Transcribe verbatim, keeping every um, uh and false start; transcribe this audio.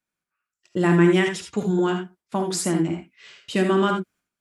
la manière qui, pour moi, fonctionnait. Puis à un moment